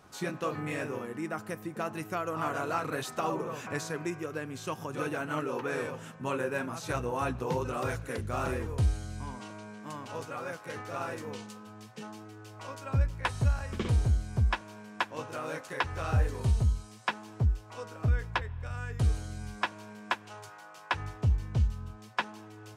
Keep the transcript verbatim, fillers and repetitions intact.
Siento miedo, heridas que cicatrizaron, ahora las restauro. Ese brillo de mis ojos yo ya no lo veo. Volé demasiado alto, otra vez que caigo. uh, uh, Otra vez que caigo. Otra vez que caigo. Otra vez que caigo. Otra vez que caigo.